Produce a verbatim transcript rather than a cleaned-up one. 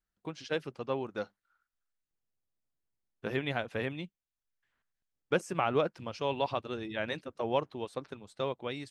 تكونش شايف التطور ده. فاهمني فاهمني. بس مع الوقت ما شاء الله حضرتك، يعني انت اتطورت ووصلت لمستوى كويس.